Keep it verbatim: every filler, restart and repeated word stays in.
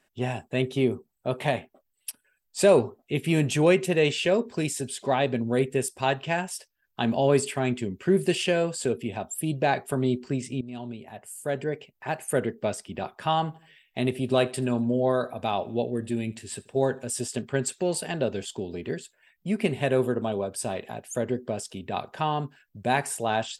Yeah, thank you. Okay. So if you enjoyed today's show, please subscribe and rate this podcast. I'm always trying to improve the show. So if you have feedback for me, please email me at frederick at frederick buskey dot com. And if you'd like to know more about what we're doing to support assistant principals and other school leaders, you can head over to my website at frederick buskey dot com backslash